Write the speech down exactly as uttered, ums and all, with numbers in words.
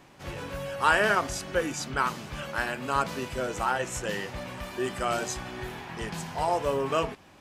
I am Space Mountain, and not because I say it, because it's all the love.